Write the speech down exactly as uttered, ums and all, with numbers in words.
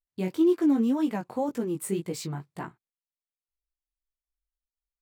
焼肉の匂いがコートについてしまった。